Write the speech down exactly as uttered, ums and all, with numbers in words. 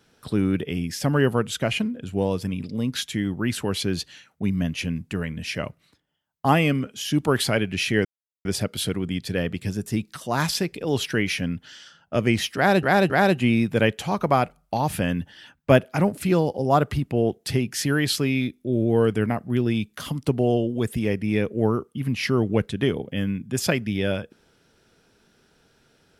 include a summary of our discussion, as well as any links to resources we mentioned during the show. I am super excited to share this episode with you today because it's a classic illustration of a strategy that I talk about often, but I don't feel a lot of people take seriously, or they're not really comfortable with the idea or even sure what to do. And this idea